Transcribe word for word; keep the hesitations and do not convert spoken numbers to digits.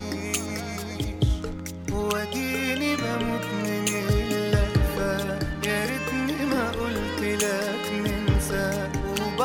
واجيني بموت من اللهفة، يا ريتني ما قلت لك ننسى.